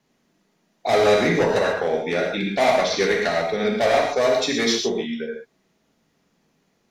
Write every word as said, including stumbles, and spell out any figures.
All'arrivo a Cracovia il papa si è recato nel palazzo arcivescovile.